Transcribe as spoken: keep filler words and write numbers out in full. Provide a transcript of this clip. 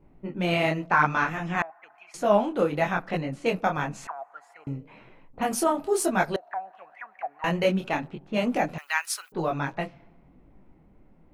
แม่นตามมาห่างๆเป็นที่สองโดยได้รับคะแนนเสียงประมาณ สามเปอร์เซ็นต์ ทางสองผู้สมัครเลือกตั้งแข่งขันกันนั้นได้มีการผิดเถียงกันทางด้านส่วนตัวมาตั้ง